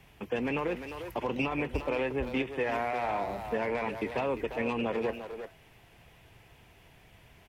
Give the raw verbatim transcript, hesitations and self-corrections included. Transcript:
de menores. Afortunadamente a través del D I F se ha, se ha garantizado que tenga una red